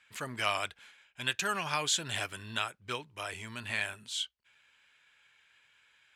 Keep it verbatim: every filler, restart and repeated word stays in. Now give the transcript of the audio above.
from God, an eternal house in heaven not built by human hands.